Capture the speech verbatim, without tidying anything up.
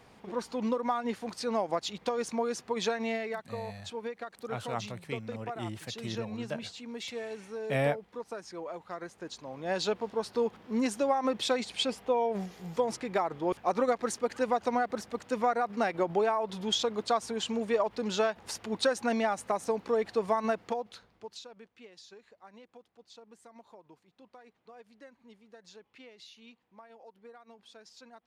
po prostu normalnie funkcjonować i to jest moje spojrzenie jako człowieka, który chodzi do tej parafii, czyli że nie zmieścimy się z tą procesją eucharystyczną, nie? Że po prostu nie zdołamy przejść przez to wąskie gardło. A druga perspektywa to moja perspektywa radnego, bo ja od dłuższego czasu już mówię o tym, że współczesne miasta są projektowane pod potrzeby pieszych, a nie pod potrzeby samochodów. I tutaj no ewidentnie widać, że piesi mają odbieraną przestrzeń, a